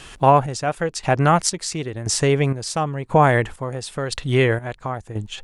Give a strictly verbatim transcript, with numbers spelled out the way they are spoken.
All his efforts had not succeeded in saving the sum required for his first year at Carthage.